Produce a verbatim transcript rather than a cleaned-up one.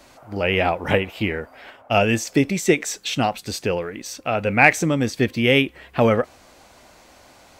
layout right here. Uh, this is fifty-six schnapps distilleries. Uh, the maximum is fifty-eight. However,